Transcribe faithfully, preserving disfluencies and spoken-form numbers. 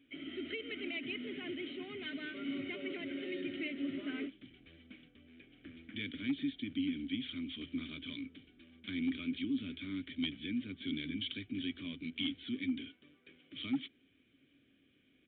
Zufrieden mit dem Ergebnis an sich schon, aber ich habe mich heute ziemlich gequält, muss ich sagen. Der dreißigste B M W Frankfurt-Marathon. Ein grandioser Tag mit sensationellen Streckenrekorden geht zu Ende. Frankfurt